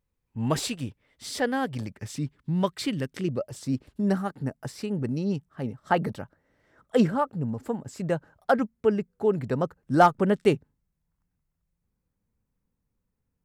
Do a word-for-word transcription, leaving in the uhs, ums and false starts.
ꯃꯁꯤꯒꯤ ꯁꯅꯥꯒꯤ ꯂꯤꯛ ꯑꯁꯤ ꯃꯛꯁꯤꯜꯂꯛꯂꯤꯕ ꯑꯁꯤ ꯅꯍꯥꯛꯅ ꯑꯁꯦꯡꯕꯅꯤ ꯍꯥꯏꯅ ꯍꯥꯏꯒꯗ꯭ꯔꯥ? ꯑꯩꯍꯥꯛꯅ ꯃꯐꯝ ꯑꯁꯤꯗ ꯑꯔꯨꯞꯄ ꯂꯤꯛ-ꯀꯣꯟꯒꯤꯗꯃꯛ ꯂꯥꯛꯄ ꯅꯠꯇꯦ!